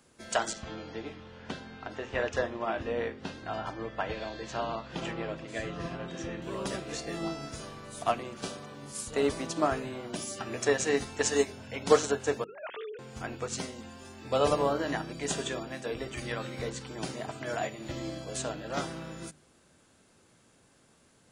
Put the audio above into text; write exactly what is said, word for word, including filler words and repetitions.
chance दिनुहुन्थ्यो कि अनि त्यतिखेर चाहिँ उहाँहरूले हाम्रो भाइहरू आउँदैछ जुनियर अफ्रिका भनेर त्यसरी बोलाउँदै हाम्रो स्टेजमा अनि त्यही बिचमा अनि हामीले चाहिँ यसै त्यसरी एक वर्ष जति चाहिँ अनि पछि बदल्दा बदल्दै अनि हामीले के सोच्यौँ भने जहिले जुनियर अफ्रिका किन भने आफ्नो एउटा आइडेन्टिटी हुनुपर्छ भनेर